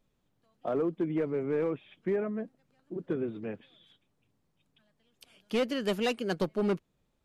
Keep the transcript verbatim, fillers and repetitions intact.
αλλά ούτε διαβεβαιώσεις πήραμε, ούτε δεσμεύσεις. Κύριε Τριανταφυλλάκη, να το πούμε